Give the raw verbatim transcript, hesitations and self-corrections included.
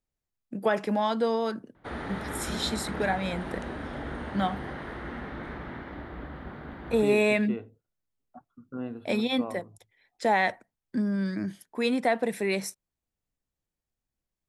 In qualche modo impazzisci sicuramente, no? Sì, sì, Ehm sì, assolutamente e son niente, d'accordo. cioè, mhmm, quindi te preferiresti